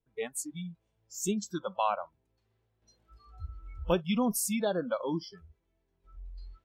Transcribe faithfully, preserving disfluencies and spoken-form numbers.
density sinks to the bottom. But you don't see that in the ocean.